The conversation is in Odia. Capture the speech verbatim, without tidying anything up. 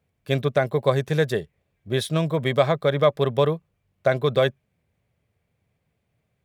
କିନ୍ତୁ ତାଙ୍କୁ କହିଥିଲେ ଯେ ବିଷ୍ଣୁଙ୍କୁ ବିବାହ କରିବା ପୂର୍ବରୁ ତାଙ୍କୁ ଦୈତ